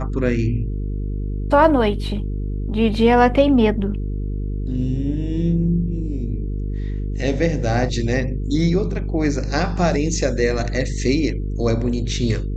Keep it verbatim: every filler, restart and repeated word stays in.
por aí? Só à noite. De dia ela tem medo. Hum, é verdade, né? E outra coisa, a aparência dela é feia ou é bonitinha?